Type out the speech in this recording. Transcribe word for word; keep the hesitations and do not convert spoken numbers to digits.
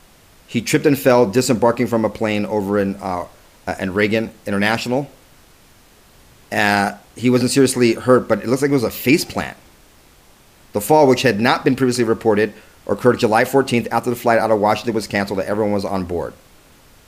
He tripped and fell disembarking from a plane over in uh, in Reagan International. Uh, he wasn't seriously hurt, but it looks like it was a face plant. The fall, which had not been previously reported, occurred July fourteenth after the flight out of Washington was canceled and everyone was on board.